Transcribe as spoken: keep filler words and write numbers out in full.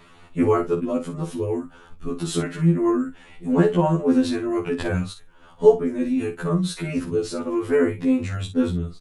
He wiped the blood from the floor, put the surgery in order, and went on with his interrupted task, hoping that he had come scatheless out of a very dangerous business.